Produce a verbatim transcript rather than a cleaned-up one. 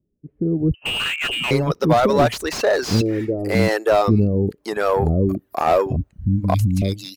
sure we're saying what the Bible actually says. And, um, and um, you know, you know, I'll, I'll, I'll